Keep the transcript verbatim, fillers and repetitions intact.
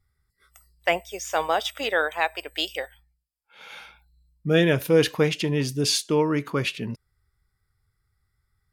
Thank you so much, Peter. Happy to be here. Mean, our first question is the story question.